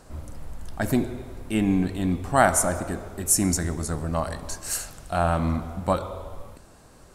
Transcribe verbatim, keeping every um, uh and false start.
I think in in press, I think it, it seems like it was overnight. Um, but